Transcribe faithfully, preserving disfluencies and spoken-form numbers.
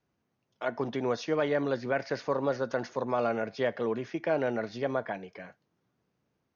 A continuació veiem les diverses formes de transformar l'energia calorífica en energia mecànica.